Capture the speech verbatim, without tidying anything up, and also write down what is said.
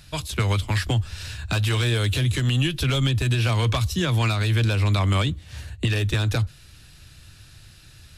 Le retranchement a duré quelques minutes. L'homme était déjà reparti avant l'arrivée de la gendarmerie. Il a été interpellé.